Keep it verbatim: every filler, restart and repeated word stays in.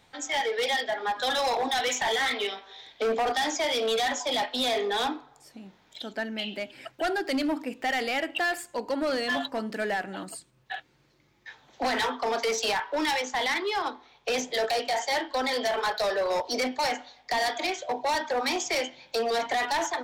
La importancia de ver al dermatólogo una vez al año, la importancia de mirarse la piel, ¿no? Sí, totalmente. ¿Cuándo tenemos que estar alertas o cómo debemos controlarnos? Bueno, como te decía, una vez al año es lo que hay que hacer con el dermatólogo y después, cada tres o cuatro meses en nuestra casa